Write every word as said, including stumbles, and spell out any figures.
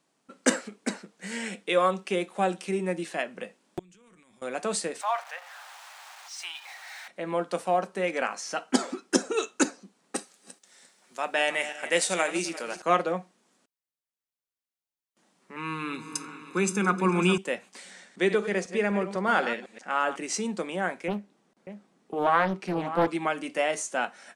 E ho anche qualche linea di febbre. Buongiorno, la tosse è forte? Sì, è molto forte e grassa. Va bene, adesso la visito, d'accordo? Mmm, questa è una polmonite. Vedo che respira molto male. Ha altri sintomi anche? Ho anche un po' di mal di testa.